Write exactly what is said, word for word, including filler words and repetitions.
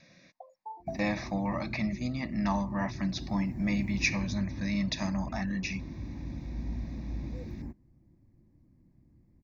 Therefore, a convenient null reference point may be chosen for the internal energy.